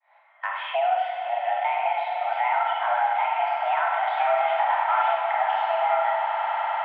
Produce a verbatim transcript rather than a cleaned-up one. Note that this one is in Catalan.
Arxius, biblioteques, museus, hemeroteques i altres centres pedagògics que no s'estenen